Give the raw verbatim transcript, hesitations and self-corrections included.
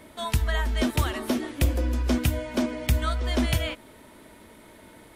Sombras de muerte.